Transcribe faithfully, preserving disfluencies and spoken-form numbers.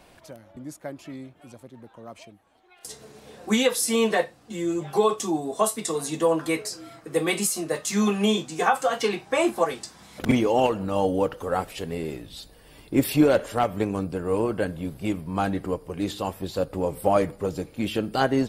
in this country is affected by corruption. We have seen that you go to hospitals, you don't get the medicine that you need. You have to actually pay for it. We all know what corruption is. If you are traveling on the road and you give money to a police officer to avoid prosecution, that is